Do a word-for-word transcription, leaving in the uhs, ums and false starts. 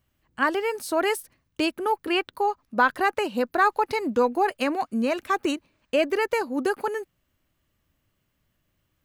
ᱟᱞᱮᱨᱮᱱ ᱥᱚᱨᱮᱥ ᱴᱮᱠᱱᱳᱠᱨᱮᱴ ᱠᱚ ᱵᱟᱠᱷᱨᱟᱛᱮ ᱦᱮᱯᱨᱟᱣ ᱠᱚ ᱴᱷᱮᱱ ᱰᱚᱜᱚᱨ ᱮᱢᱚᱜ ᱧᱮᱞ ᱠᱷᱟᱹᱛᱤᱨ ᱮᱫᱽᱨᱮᱛᱮ ᱦᱩᱫᱟᱹ ᱠᱷᱚᱱᱤᱧ